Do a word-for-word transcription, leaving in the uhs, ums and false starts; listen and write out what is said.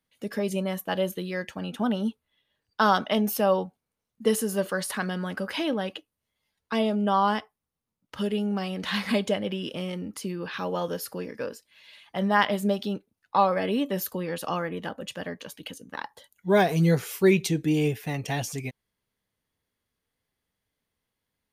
the craziness that is the year twenty twenty. Um, and so this is the first time I'm like, okay, like I am not putting my entire identity into how well this school year goes. And that is making already, the school year is already that much better just because of that. Right. And you're free to be fantastic.